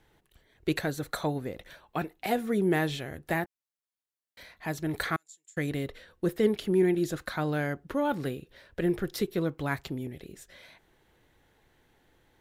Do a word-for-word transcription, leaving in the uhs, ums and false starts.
because of COVID. On every measure, that has been concentrated within communities of color broadly, but in particular Black communities.